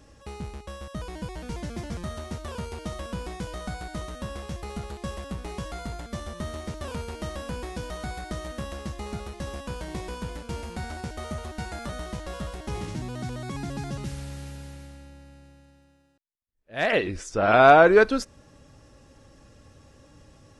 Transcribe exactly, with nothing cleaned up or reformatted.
Hey, salut à tous!